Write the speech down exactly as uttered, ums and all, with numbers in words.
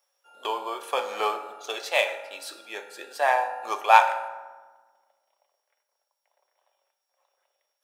Đối với phần lớn giới trẻ thì sự việc diễn ra ngược lại.